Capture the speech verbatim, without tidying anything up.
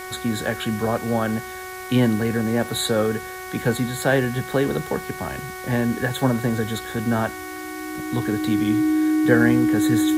He's actually brought one in later in the episode because he decided to play with a porcupine. And that's one of the things I just could not look at the T V during, because his